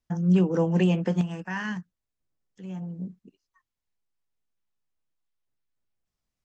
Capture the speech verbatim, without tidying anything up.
อยู่โรงเรียนเป็นยังไงบ้างเรียน